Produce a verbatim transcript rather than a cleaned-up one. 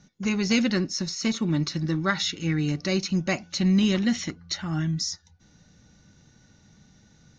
There was evidence of settlement in the Rush area dating back to Neolithic times.